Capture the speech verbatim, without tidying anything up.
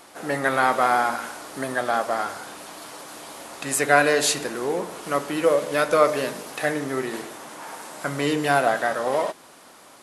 Mingalaba, Mingalaba. Disagale Shidalo, no Pido, Yato Bien, Tani Muri, a me Miaragaro,